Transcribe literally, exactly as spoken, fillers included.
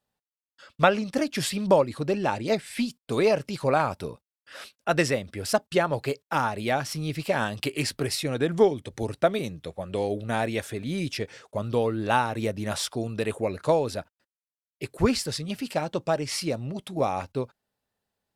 Ma l'intreccio simbolico dell'aria è fitto e articolato. Ad esempio, sappiamo che aria significa anche espressione del volto, portamento, quando ho un'aria felice, quando ho l'aria di nascondere qualcosa. E questo significato pare sia mutuato